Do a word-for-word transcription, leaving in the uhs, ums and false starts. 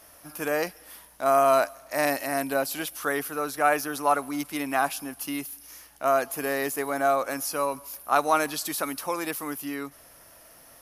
today. Uh, and and uh, so just pray for those guys. There's a lot of weeping and gnashing of teeth uh, today as they went out. And so I want to just do something totally different with you.